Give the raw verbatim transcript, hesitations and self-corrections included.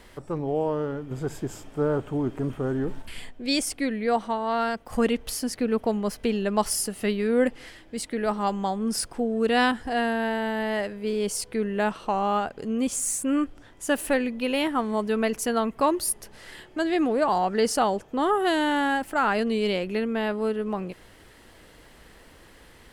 Nå, disse siste to ukene før jul. Vi skulle jo ha korps som skulle komme og spille masse før jul. Vi skulle jo ha mannskore. Vi skulle ha nissen, selvfølgelig. Han hadde jo meldt sin ankomst. Men vi må jo avlyse alt nå, for det er jo nye regler med hvor mange